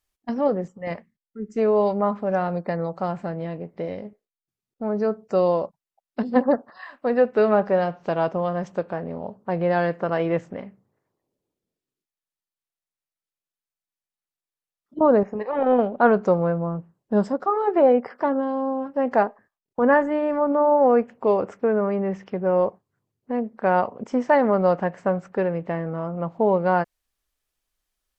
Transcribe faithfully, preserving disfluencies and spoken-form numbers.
あ、そうですね。一応マフラーみたいなのをお母さんにあげて、もうちょっともうちょっと上手くなったら友達とかにもあげられたらいいですね。そうですね。うんうん、あると思います。でもそこまでいくかな。なんか、同じものを一個作るのもいいんですけど、なんか、小さいものをたくさん作るみたいなの方が